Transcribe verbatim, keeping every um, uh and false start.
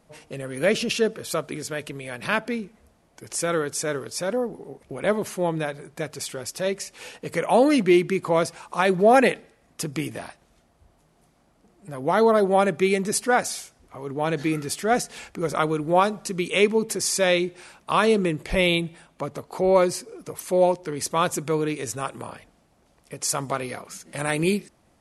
in a relationship, if something is making me unhappy, et cetera, et cetera, et cetera, whatever form that, that distress takes, it could only be because I want it to be that. Now, why would I want to be in distress? I would want to be in distress because I would want to be able to say, I am in pain, but the cause, the fault, the responsibility is not mine. It's somebody else. And I need